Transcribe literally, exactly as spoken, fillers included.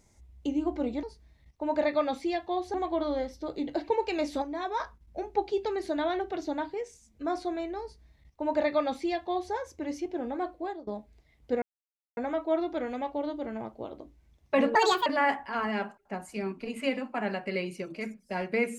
Y digo, pero yo como que reconocía cosas, no me acuerdo de esto. Y es como que me sonaba, un poquito me sonaban los personajes, más o menos. Como que reconocía cosas, pero decía, pero no me acuerdo. Pero no me acuerdo, pero no me acuerdo, pero no me acuerdo. Pero podría ser la adaptación que hicieron para la televisión, que tal vez